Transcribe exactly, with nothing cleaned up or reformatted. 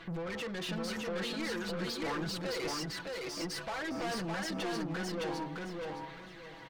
Voyager missions Voyager for missions years have explored space, space, inspired by the messages and goodwill